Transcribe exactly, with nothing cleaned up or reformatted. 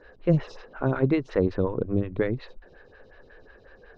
Yes, I, I did say so, admitted Grace.